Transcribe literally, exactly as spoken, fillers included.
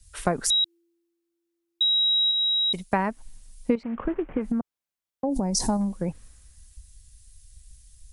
folks. Bab, whose inquisitive mind was always hungry.